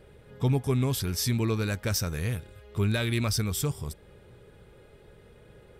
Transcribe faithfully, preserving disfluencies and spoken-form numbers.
¿Cómo conoce el símbolo de la casa de él? Con lágrimas en los ojos,